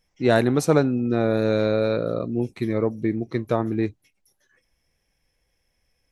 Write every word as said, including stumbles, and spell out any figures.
يعني مثلا آه، ممكن يا ربي ممكن تعمل ايه؟